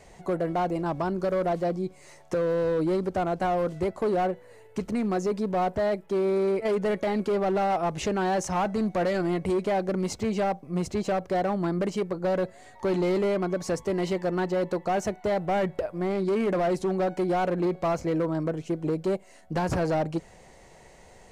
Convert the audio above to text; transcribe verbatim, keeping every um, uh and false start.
को डंडा देना बंद करो राजा जी। तो यही बताना था। और देखो यार कितनी मज़े की बात है कि इधर टेन के वाला ऑप्शन आया, सात दिन पड़े हुए हैं, ठीक है। अगर मिस्ट्री शॉप मिस्ट्री शॉप कह रहा हूँ मेंबरशिप अगर कोई ले ले, मतलब सस्ते नशे करना चाहे तो कर सकते हैं, बट मैं यही एडवाइस दूंगा कि यार एलीट पास ले लो मेंबरशिप लेके दस हज़ार की।